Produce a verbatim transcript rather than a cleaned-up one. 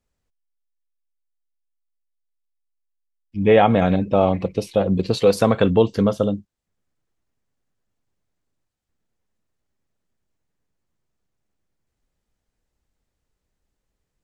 ليه يا عم؟ يعني انت انت بتسرق بتسرق السمكه البلطي مثلا؟